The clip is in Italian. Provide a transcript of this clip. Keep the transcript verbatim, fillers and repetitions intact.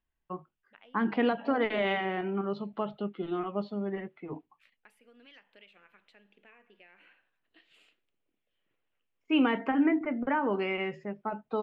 Dai. Anche l'attore non lo sopporto più, non lo posso vedere più. Ma secondo me l'attore c'ha una faccia antipatica. Sì, ma è talmente bravo che si è fatto